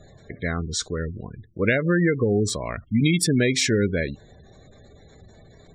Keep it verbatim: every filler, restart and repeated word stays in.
down to square one. Whatever your goals are, you need to make sure that